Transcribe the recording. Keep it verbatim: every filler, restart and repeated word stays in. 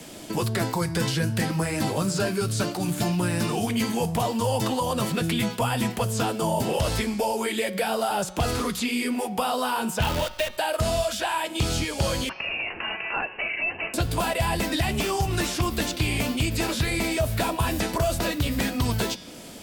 Вот какой-то джентльмен, он зовется Кунг-фу-мен. У него полно клонов, наклепали пацанов. Вот имбовый Леголас, подкрути ему баланс. А вот эта рожа ничего не сотворяли для неумной шуточки. Не держи ее в команде просто ни минуточки.